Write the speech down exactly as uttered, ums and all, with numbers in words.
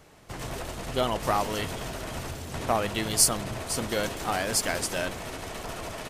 Gun will probably probably do me some some good. Alright, this guy's dead.